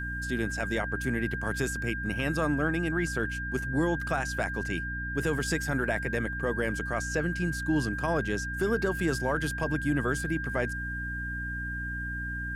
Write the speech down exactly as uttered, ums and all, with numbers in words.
Students have the opportunity to participate in hands-on learning and research with world-class faculty. With over six hundred academic programs across seventeen schools and colleges, Philadelphia's largest public university provides